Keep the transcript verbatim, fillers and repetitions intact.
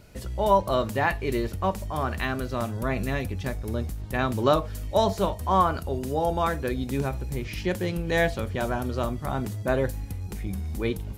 It's all of that. It is up on Amazon right now. You can check the link down below. Also on Walmart, though you do have to pay shipping there. So if you have Amazon Prime, it's better if you wait